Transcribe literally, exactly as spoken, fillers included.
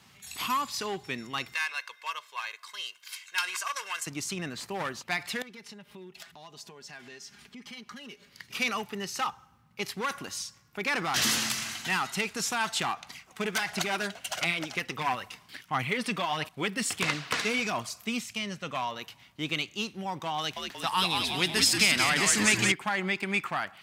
pops open like that, like a butterfly to clean. Now these other ones that you've seen in the stores, bacteria gets in the food, all the stores have this, you can't clean it. You can't open this up. It's worthless. Forget about it. Now take the slab chop, put it back together, and you get the garlic. All right, here's the garlic with the skin. There you go. These skins the garlic. You're gonna eat more garlic. The onions with the skin. All right, this is making you cry, making me cry.